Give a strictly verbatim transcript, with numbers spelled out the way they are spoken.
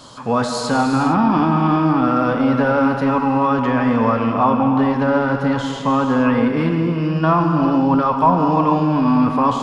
والسماء ذات الرجع والأرض ذات الصدع إنه لقول فصل